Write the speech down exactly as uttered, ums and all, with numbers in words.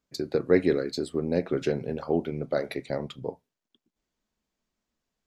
that regulators were negligent in holding the bank accountable.